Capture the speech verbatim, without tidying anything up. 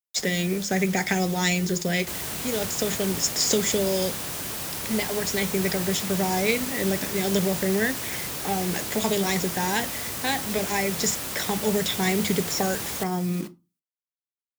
things. So I think that kind of aligns with like, you know, like social social networks and anything the government should provide and like, you know, liberal framework. Um, probably aligns with that. that. But I've just come over time to depart from